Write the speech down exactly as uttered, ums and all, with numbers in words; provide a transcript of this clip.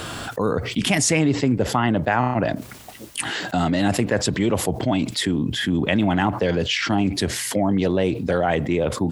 or you can't say anything defined about it. Um, and I think that's a beautiful point to to anyone out there that's trying to formulate their idea of who